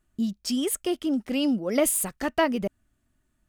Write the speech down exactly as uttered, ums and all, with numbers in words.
ಈ cheese ಕೇಕಿನ್ cream ಒಳ್ಳೆ ಸಖತ್ತಾಗಿದೆ.